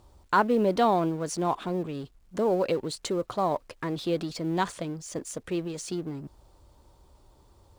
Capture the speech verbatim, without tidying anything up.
Abby Medon was not hungry, though it was two o'clock and he had eaten nothing since the previous evening.